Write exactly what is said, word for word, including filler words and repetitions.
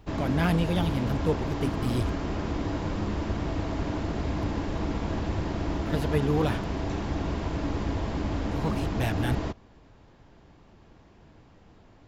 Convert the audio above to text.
ก่อนหน้านี้ก็ยังเห็นทำตัวปกติดีใครจะไปรู้ล่ะเขาคิดแบบนั้น